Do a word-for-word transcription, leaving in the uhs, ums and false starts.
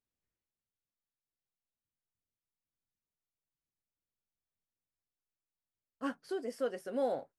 あ、そうです、そうです。もう、